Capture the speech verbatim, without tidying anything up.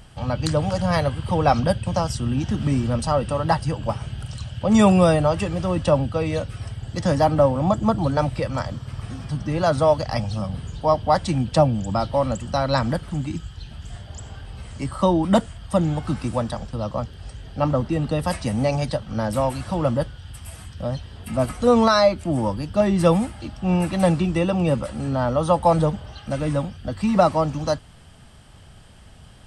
là cái giống, cái thứ hai là cái khâu làm đất, chúng ta xử lý thực bì làm sao để cho nó đạt hiệu quả. Có nhiều người nói chuyện với tôi trồng cây ấy, cái thời gian đầu nó mất mất một năm kiệm lại, thực tế là do cái ảnh hưởng qua quá trình trồng của bà con là chúng ta làm đất không kỹ. Cái khâu đất phân nó cực kỳ quan trọng thưa bà con. Năm đầu tiên cây phát triển nhanh hay chậm là do cái khâu làm đất. Đấy. Và tương lai của cái cây giống, cái, cái nền kinh tế lâm nghiệp là nó do con giống, là cây giống. Là khi bà con chúng ta